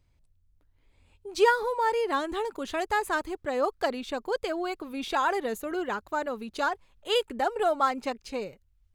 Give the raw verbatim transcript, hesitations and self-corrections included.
જ્યાં હું મારી રાંધણ કુશળતા સાથે પ્રયોગ કરી શકું તેવું એક વિશાળ રસોડું રાખવાનો વિચાર એકદમ રોમાંચક છે.